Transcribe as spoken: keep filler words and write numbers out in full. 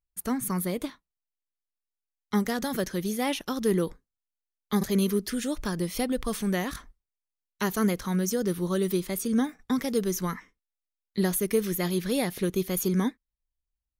sans aide, en gardant votre visage hors de l'eau. Entraînez-vous toujours par de faibles profondeurs, afin d'être en mesure de vous relever facilement en cas de besoin. Lorsque vous arriverez à flotter facilement,